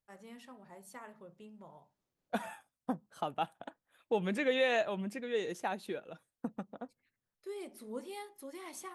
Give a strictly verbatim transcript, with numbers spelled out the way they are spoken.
啊，今天上午还下了一会儿冰雹。好吧，我们这个月我们这个月也下雪了。对，昨天昨天还下